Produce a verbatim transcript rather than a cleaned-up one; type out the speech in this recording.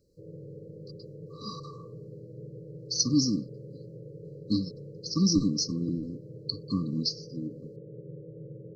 それぞれ、ね、それぞれにそういう特訓の本質